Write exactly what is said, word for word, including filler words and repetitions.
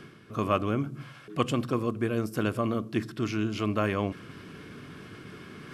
kowadłem, początkowo odbierając telefony od tych, którzy żądają